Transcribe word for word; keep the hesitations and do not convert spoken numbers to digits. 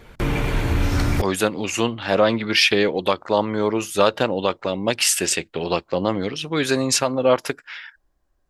O yüzden uzun herhangi bir şeye odaklanmıyoruz. Zaten odaklanmak istesek de odaklanamıyoruz. Bu yüzden insanlar artık